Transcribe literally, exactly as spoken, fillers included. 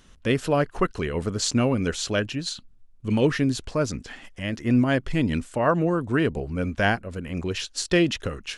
They fly quickly over the snow in their sledges. The motion is pleasant and, in my opinion, far more agreeable than that of an English stagecoach.